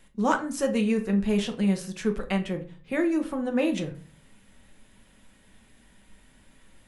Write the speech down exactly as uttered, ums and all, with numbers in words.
Lawton, said the youth impatiently as the trooper entered. Hear you from the major.